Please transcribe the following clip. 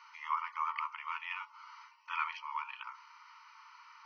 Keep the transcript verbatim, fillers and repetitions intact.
y que van a acabar la primaria de la misma manera.